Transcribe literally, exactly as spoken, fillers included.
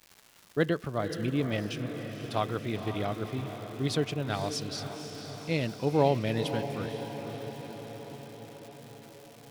Red Dirt provides media management, photography and videography, research and analysis, and overall management for